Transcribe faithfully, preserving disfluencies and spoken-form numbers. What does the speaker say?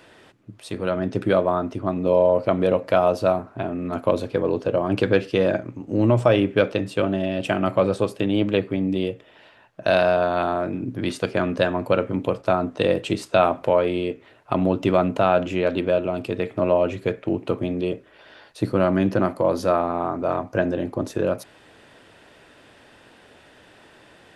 Sicuramente più avanti, quando cambierò casa, è una cosa che valuterò, anche perché uno fai più attenzione, cioè è una cosa sostenibile, quindi eh, visto che è un tema ancora più importante, ci sta, poi ha molti vantaggi a livello anche tecnologico e tutto, quindi sicuramente è una cosa da prendere in considerazione.